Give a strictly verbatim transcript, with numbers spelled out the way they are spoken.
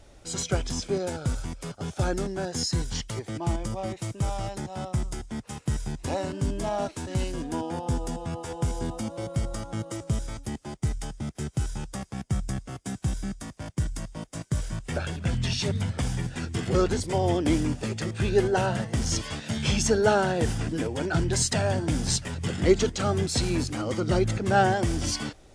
So stratosphere, a final message, give my wife my love and nothing more. Flying back to ship, the world is mourning, they don't realize he's alive, no one understands, but Major Tom sees, now the light commands.